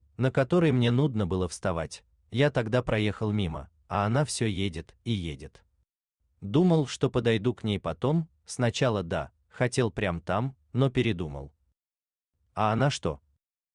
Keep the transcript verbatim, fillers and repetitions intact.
на который мне нудно было вставать. Я тогда проехал мимо, а она все едет и едет. Думал, что подойду к ней потом, сначала да, хотел прям там, но передумал. А она что?